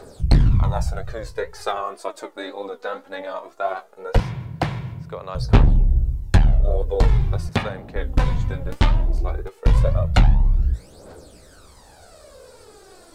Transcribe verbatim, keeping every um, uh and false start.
And that's an acoustic sound, so I took the, all the dampening out of that, and this, it's got a nice kind of audible. That's the same kit, just in different, slightly different setup.